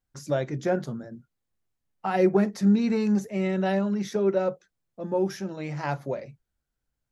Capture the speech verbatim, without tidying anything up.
like a gentleman. I went to meetings and I only showed up emotionally halfway.